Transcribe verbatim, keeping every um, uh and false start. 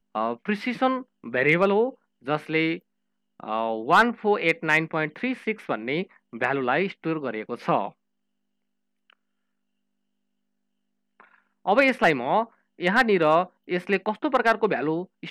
Precision variable हो जसले one four eight nine point three six भन्ने भ्यालुलाई स्टोर गरेको छ। अब यसलाई म यहाँनिर यसले कस्तो प्रकारको भ्यालु